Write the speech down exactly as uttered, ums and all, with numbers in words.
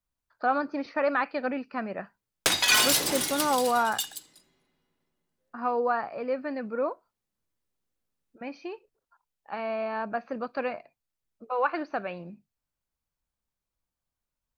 طالما انت مش فارق معاكي غير الكاميرا. بص التليفون هو هو إحداشر برو. ماشي. آه بس البطارية ب واحد وسبعين.